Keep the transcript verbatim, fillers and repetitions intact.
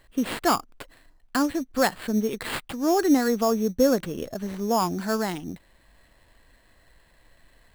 He stopped, out of breath from the extraordinary volubility of his long harangue.